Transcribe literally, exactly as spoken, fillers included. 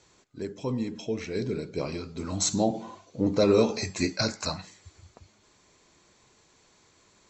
Les premiers projets de la période de lancement ont alors été atteints.